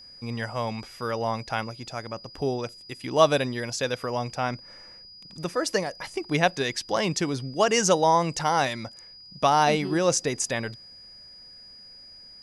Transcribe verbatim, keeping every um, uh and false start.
in your home for a long time, like you talk about the pool, if if you love it and you're going to stay there for a long time, the first thing I, I think we have to explain too is what is a long time by mm-hmm. real estate standards.